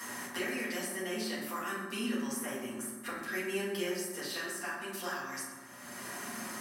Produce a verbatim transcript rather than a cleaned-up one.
They're your destination for unbeatable savings, from premium gifts to show-stopping flowers.